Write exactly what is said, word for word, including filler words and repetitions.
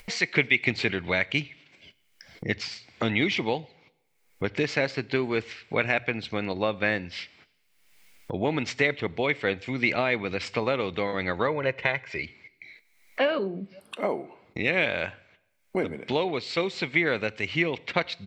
Yes, it could be considered wacky. It's unusual, but this has to do with what happens when the love ends. A woman stabbed her boyfriend through the eye with a stiletto during a row in a taxi. Oh. Oh. Yeah. Wait a minute. The blow was so severe that the heel touched